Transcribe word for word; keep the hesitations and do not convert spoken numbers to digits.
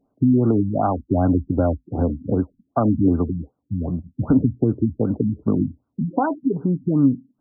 really outlandish about him. It's unbelievable. Wonderful people. But if he can